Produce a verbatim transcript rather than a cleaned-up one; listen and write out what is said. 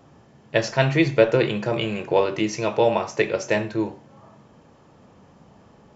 as countries battle income inequality Singapore must take a stand too